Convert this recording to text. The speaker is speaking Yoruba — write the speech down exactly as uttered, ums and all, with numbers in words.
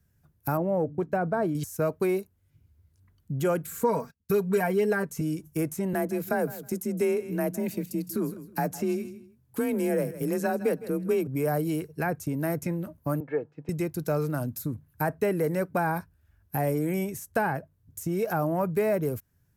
Àwọn òkúta báyìí sọ pé George four tó gbé ayé láti eighteen ninety-five títí dé nineteen fifty-two àti queen rẹ̀ Elizabeth tó gbé ìgbé ayé láti nineteen hundred títí dé two thousand two. Àtẹ̀lé nípa àìrí star tí àwọn bẹ̀rẹ̀